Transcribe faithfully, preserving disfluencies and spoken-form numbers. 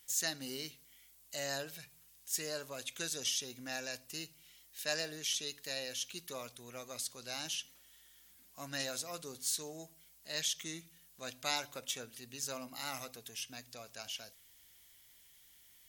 személy, elv, cél vagy közösség melletti felelősségteljes, kitartó ragaszkodás, amely az adott szó, eskü vagy párkapcsolati bizalom álhatatos megtartását